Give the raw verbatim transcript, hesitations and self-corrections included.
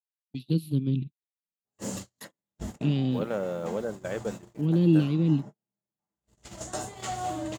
مش ده الزمالك. آآ ولا ولا اللعيبة اللي ولا بيحتّرفوا. اللعيبة اللي